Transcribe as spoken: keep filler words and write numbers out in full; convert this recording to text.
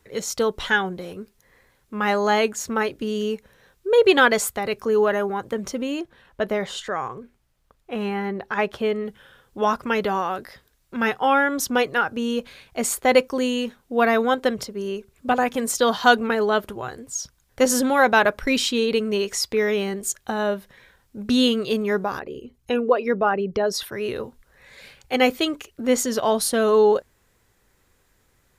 is still pounding. My legs might be maybe not aesthetically what I want them to be, but they're strong. And I can walk my dog. My arms might not be aesthetically what I want them to be, but I can still hug my loved ones. This is more about appreciating the experience of being in your body and what your body does for you. And I think this is also